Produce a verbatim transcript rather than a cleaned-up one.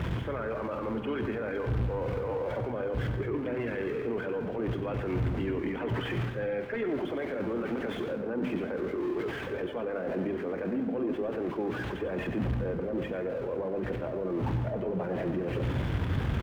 sanayo ama ama majority helayo oo xukumayo wuxuu u baahan yahay inuu helo boqol iyo todobaatan iyo iyo hal kursi ka yar uu ku sameyn karaa dowladda markaas barnaamijkiisa waxay isku haleynayaan xisbiga laakiin haddii boqol iyo todobaatan iyo kow kursi ay haysatid barnaamijkaaga waa wadi kartaa adoon adoon baahan xisbiga